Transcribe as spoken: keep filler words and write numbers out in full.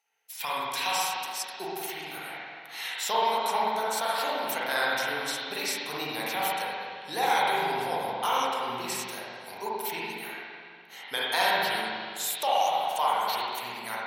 Fantastisk uppfinnare. Som kompensation för Andrews brist på ninjakrafter lärde hon honom allt hon visste om uppfinningar. Men Andrew stal farmors uppfinningar